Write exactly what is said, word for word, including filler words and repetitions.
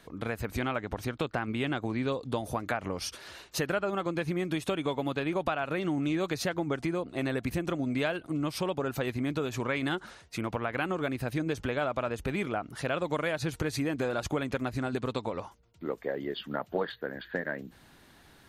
recepción a la que, por cierto, también ha acudido don Juan Carlos. Se trata de un acontecimiento histórico, como te digo, para Reino Unido, que se ha convertido en el epicentro mundial, no solo por el fallecimiento de su reina, sino por la gran organización desplegada para despedirla. Gerardo Correas es presidente de la Escuela Internacional de Protocolo. Lo que hay es una puesta en escena